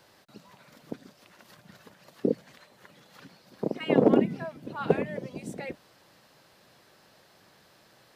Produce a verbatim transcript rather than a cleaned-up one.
Hey, I'm Monica, part owner of a new skate